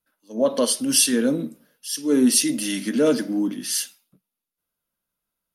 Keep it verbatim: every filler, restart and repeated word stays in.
d waṭas n usirem s wayes i d-yegla deg wul-is.